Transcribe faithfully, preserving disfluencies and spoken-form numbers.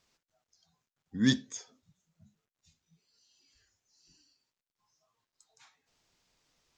huit.